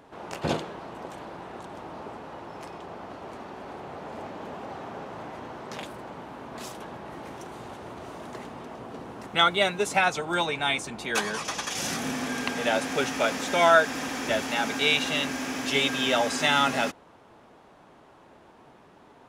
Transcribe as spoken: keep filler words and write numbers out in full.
Now again, this has a really nice interior. It has push button start, it has navigation, J B L sound, has